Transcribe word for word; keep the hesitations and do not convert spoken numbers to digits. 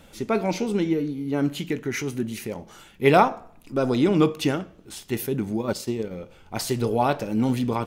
C'est pas grand-chose, mais il y, y a un petit quelque chose de différent. Et là, bah, vous voyez, on obtient cet effet de voix assez, euh, assez droite, non vibratoire.